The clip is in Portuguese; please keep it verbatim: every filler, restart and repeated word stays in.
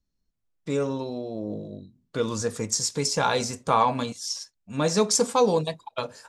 pelo, pelos efeitos especiais e tal, mas, mas é o que você falou, né, cara?